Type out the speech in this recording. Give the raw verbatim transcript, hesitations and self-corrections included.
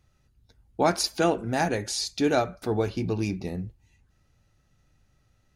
Watts felt Maddox stood up for what he believed in.